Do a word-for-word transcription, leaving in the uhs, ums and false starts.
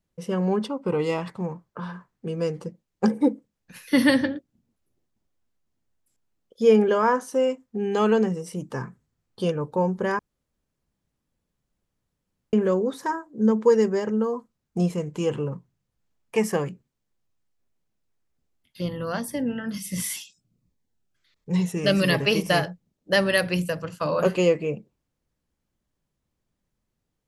Decían mucho, pero ya es como, ah, mi mente. Quien lo hace no lo necesita. Quien lo compra, quien lo usa no puede verlo ni sentirlo. ¿Qué soy? Quien lo hace no lo necesita. Sí, Dame una súper difícil. pista, dame una pista, por favor. Ok, ok.